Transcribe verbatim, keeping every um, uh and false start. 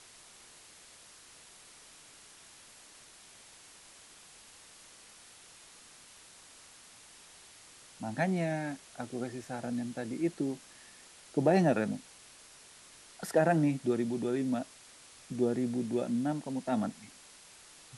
Makanya aku kasih saran yang tadi itu. Kebayang gak, Reno? Sekarang nih dua ribu dua puluh lima, dua ribu dua puluh enam kamu tamat nih.